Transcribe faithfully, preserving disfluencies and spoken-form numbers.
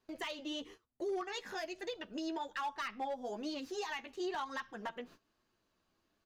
ใจดีกูไม่เคยที่จะได้แบบมีโมเอาอากาศโมโหมีที่อะไรเป็นที่รองรับเหมือนแบบเป็น